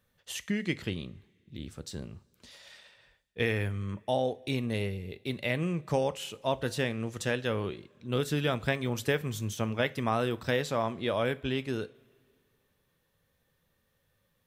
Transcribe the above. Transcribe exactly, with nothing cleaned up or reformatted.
Skyggekrigen lige for tiden. Øhm, og en, øh, en anden kort opdatering, nu fortalte jeg jo noget tidligere omkring Jon Steffensen, som rigtig meget jo kredser om i øjeblikket,